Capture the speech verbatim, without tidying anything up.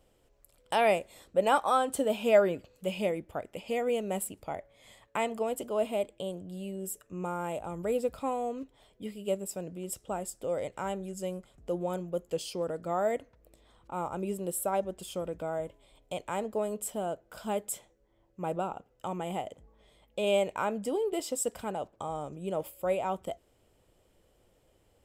All right, but now on to the hairy, the hairy part, the hairy and messy part. I'm going to go ahead and use my um, razor comb. You can get this from the beauty supply store, and I'm using the one with the shorter guard. Uh, I'm using the side with the shorter guard, and I'm going to cut my bob on my head. And I'm doing this just to kind of, um, you know, fray out the